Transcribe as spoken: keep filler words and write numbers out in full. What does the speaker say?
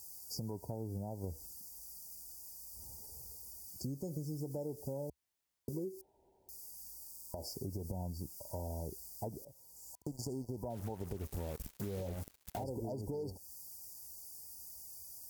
single closing ever. Do you think this is a better player? Yes, A J Brown's. Uh, I think A J Brown's more of a bigger threat. Yeah, as, as great as